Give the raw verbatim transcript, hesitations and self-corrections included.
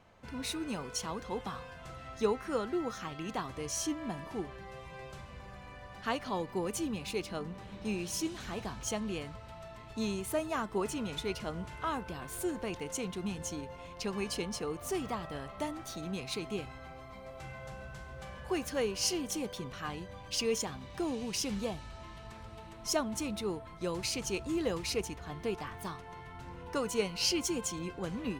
图枢纽桥头堡，游客陆海离岛的新门户。海口国际免税城与新海港相连，以三亚国际免税城 二点四 倍的建筑面积，成为全球最大的单体免税店。荟萃世界品牌，奢享购物盛宴。项目建筑由世界一流设计团队打造，构建世界级文旅